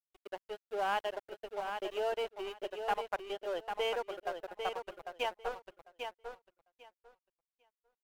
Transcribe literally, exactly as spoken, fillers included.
participación ciudadana en los procesos anteriores, y dice que estamos partiendo de cero, por lo tanto estamos negociando,